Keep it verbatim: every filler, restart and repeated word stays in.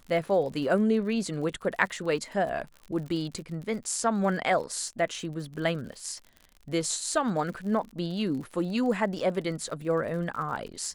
Therefore, the only reason which could actuate her would be to convince someone else that she was blameless. This someone could not be you, for you had the evidence of your own eyes.